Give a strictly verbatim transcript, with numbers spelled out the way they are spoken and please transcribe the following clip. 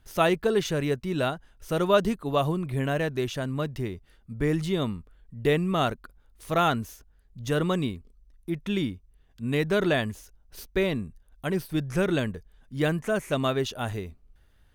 Cycle शर्यतीला सर्वाधिक वाहून घेणाऱ्या देशांमध्ये Belgium, Denmark, France, Germany, Italy, Netherlands, Spain आणि स्वित्झर्लंड यांचा समावेश आहे.